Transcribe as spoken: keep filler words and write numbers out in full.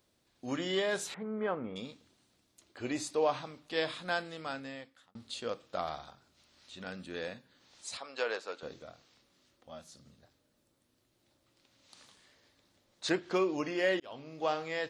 우리의 생명이 그리스도와 함께 하나님 안에 감추었다. 지난주에 삼 절에서 저희가 보았습니다. 즉 그 우리의 영광의